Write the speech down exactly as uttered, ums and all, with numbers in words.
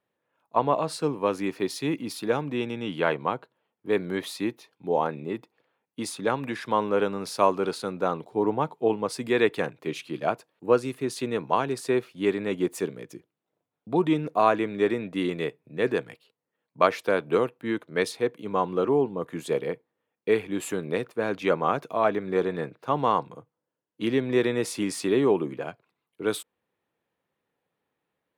Ama asıl vazifesi İslam dinini yaymak ve müfsit, muannid, İslam düşmanlarının saldırısından korumak olması gereken teşkilat, vazifesini maalesef yerine getirmedi. Bu din alimlerin dini ne demek? Başta dört büyük mezhep imamları olmak üzere, ehl-i sünnet vel cemaat alimlerinin tamamı, ilimlerini silsile yoluyla, Resul